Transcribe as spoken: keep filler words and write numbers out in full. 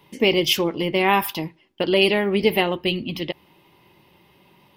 anticipated shortly thereafter, but later redeveloping into